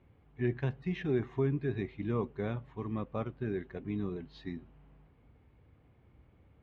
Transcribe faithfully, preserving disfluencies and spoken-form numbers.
El castillo de Fuentes de Jiloca forma parte del Camino del Cid.